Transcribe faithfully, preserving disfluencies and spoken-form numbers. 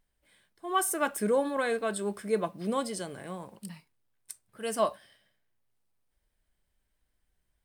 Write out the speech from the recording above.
토마스가 들어옴으로 해가지고 그게 막 무너지잖아요. 네. 그래서